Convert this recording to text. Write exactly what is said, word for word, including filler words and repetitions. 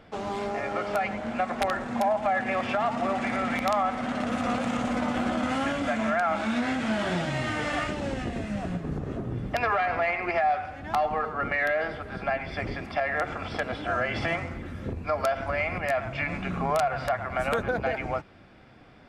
And it looks like number four qualifier Neil Schaap will be moving on. Second round. In the right lane, we have Albert Ramirez with his ninety-six Integra from Sinister Racing. In the left lane, we have June DeCool out of Sacramento with his ninety-one.